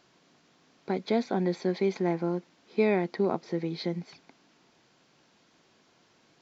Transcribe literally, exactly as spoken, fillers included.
but just on the surface level here are two observations